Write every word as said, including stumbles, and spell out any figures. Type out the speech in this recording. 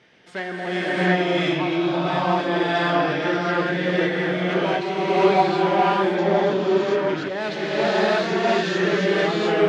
Family and